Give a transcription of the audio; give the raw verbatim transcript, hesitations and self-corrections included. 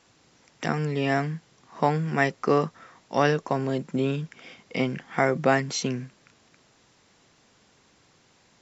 Tang Liang Hong Michael Olcomendy and Harbans Singh